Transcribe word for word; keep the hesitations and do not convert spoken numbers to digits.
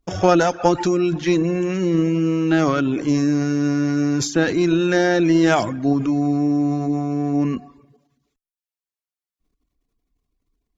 خلقت الجن والإنس إلا ليعبدون